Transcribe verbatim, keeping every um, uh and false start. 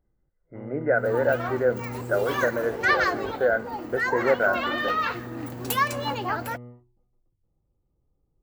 Mila bederatziehun eta hogeita hemeretzi urtean beste gerra hasi zen.